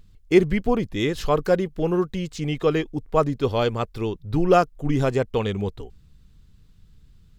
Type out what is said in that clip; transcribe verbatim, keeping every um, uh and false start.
এর বিপরীতে সরকারি পনেরোটি চিনিকলে উৎপাদিত হয় মাত্র দু লাখ কুড়ি হাজার টনের মতো